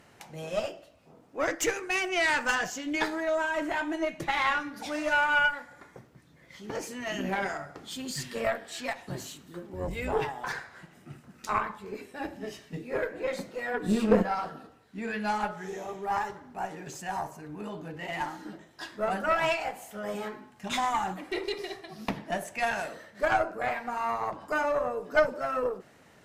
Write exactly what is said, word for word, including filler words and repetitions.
Big? We're too many of us, and you realize how many pounds we are? She's, Listen at her. She's scared shitless will fall. Aren't you? You're just scared you shit. And, you and Audrey are ride by yourself, and we'll go down. Well, but, go ahead, Slim. Come on. Let's go. Go, Grandma. Go, go, go.